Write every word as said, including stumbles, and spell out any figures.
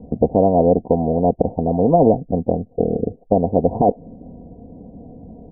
empezaron a ver como una persona muy mala. Entonces, bueno, se alejaron.